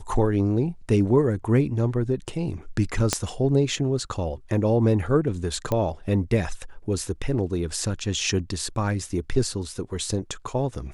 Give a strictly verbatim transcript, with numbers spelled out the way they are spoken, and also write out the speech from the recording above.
Accordingly, they were a great number that came, because the whole nation was called, and all men heard of this call, and death was the penalty of such as should despise the epistles that were sent to call them.